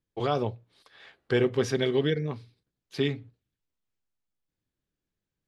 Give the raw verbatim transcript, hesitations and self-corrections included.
abogado, pero pues en el gobierno, sí,